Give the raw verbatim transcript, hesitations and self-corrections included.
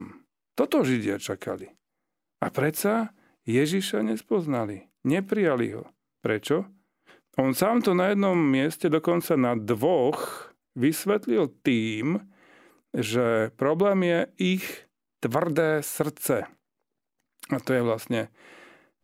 Toto Židia čakali. A predsa Ježiša nespoznali. Neprijali ho. Prečo? On sám to na jednom mieste, dokonca na dvoch, vysvetlil tým, že problém je ich tvrdé srdce. A to je vlastne